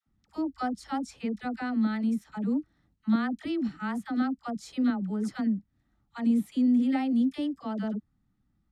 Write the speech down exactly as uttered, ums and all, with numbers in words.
को कच्छ क्षेत्रका मानिसहरू मातृभाषामा कच्छीमा बोल्छन् अनि सिन्धीलाई निकै कदर